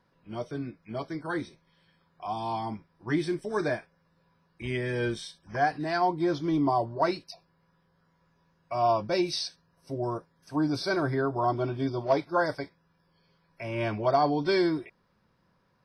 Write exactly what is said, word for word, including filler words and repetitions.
Nothing, nothing crazy. Um, reason for that is that now gives me my white uh, base for through the center here where I'm going to do the white graphic. And what I will do